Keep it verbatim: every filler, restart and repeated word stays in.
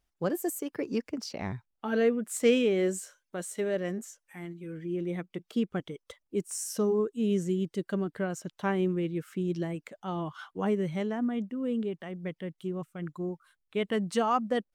What is a secret you can share? All I would say is perseverance, and you really have to keep at it. It's so easy to come across a time where you feel like, oh, why the hell am I doing it? I better give up and go get a job that